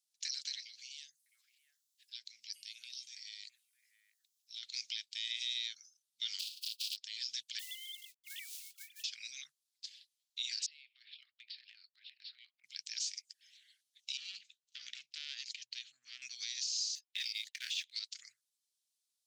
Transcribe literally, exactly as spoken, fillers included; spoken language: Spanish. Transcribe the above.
la trilogía, la completé en el de, la completé, bueno, en el de PlayStation uno, y así pues los pixeleados, pues eso lo completé así. Y ahorita el que estoy jugando es el Crash cuatro.